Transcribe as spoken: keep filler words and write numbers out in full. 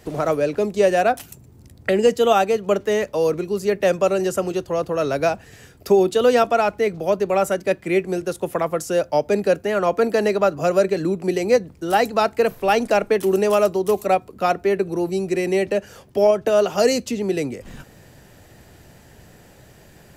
तुम्हारा वेलकम किया जा रहा। एंड गाइस चलो आगे बढ़ते हैं और बिल्कुल से ये टेम्पर रन जैसा मुझे थोड़ा थोड़ा लगा, तो चलो यहाँ पर आते हैं। एक बहुत ही बड़ा साइज का क्रेट मिलता है, इसको फटाफट से ओपन करते हैं। और ओपन करने के बाद भर भर के लूट मिलेंगे। लाइक बात करें फ्लाइंग कारपेट, उड़ने वाला दो दो कारपेट, ग्रोविंग ग्रेनेड, पोर्टल, हर एक चीज़ मिलेंगे।